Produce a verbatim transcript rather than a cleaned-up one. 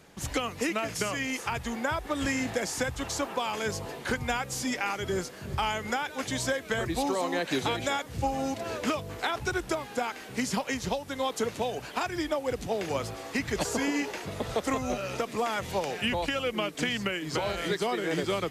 Skunks, he not can see. I do not believe that Cedric Ceballos could not see out of this. I'm not what you say, bamboozled. Pretty strong accusation. I'm not fooled. Look, after the dunk, Doc, he's he's holding on to the pole. How did he know where the pole was? He could see through the blindfold. You killing my teammate, man. He's on it. He's on it.